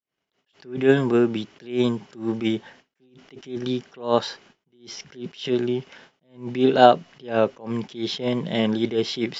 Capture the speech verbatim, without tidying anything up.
Students will be trained to be critically cross disciplinary and build up their communication and leadership